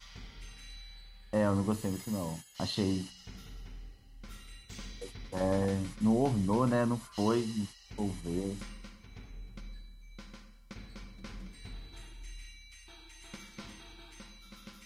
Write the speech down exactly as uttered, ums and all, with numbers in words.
É, eu não gostei muito não. Achei. É, não ornou, né? Não foi, não envolveu.